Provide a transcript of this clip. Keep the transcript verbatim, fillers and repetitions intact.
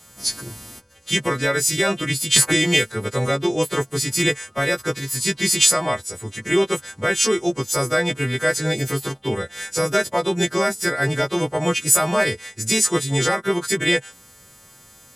Кипр для россиян – туристическая Мекка. В этом году остров посетили порядка тридцати тысяч самарцев. У киприотов большой опыт в создании привлекательной инфраструктуры. Создать подобный кластер они готовы помочь и Самаре. Здесь, хоть и не жарко в октябре,